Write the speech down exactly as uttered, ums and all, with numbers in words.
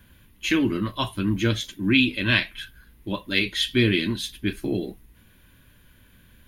Children often just re-enact what they experienced before.